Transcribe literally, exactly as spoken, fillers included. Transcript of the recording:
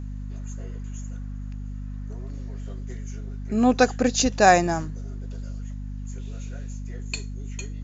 ну так прочитай нам